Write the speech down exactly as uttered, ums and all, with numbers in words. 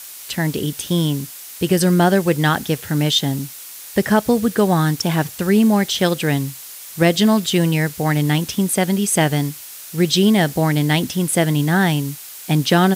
turned eighteen because her mother would not give permission. The couple would go on to have three more children: Reginald Junior, born in nineteen seventy-seven, Regina, born in nineteen seventy-nine, and Jonathan